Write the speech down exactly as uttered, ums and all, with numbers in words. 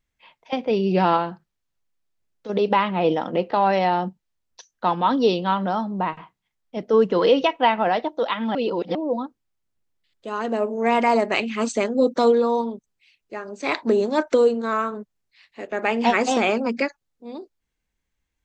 Thế thì ờ, tôi đi ba ngày lận để coi ờ, còn món gì ngon nữa không bà? Thì tôi chủ yếu chắc ra hồi đó chắc tôi ăn là ví dụ chắc luôn á. Trời ơi, bà ra đây là bạn hải sản vô tư luôn. Gần sát biển á, tươi ngon. Hoặc là bạn Ê, hải ê, sản này các... Ừ.